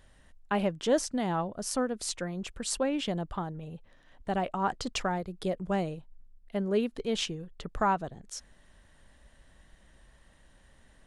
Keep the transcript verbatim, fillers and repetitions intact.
I have just now a sort of strange persuasion upon me that I ought to try to get way, and leave the issue to Providence.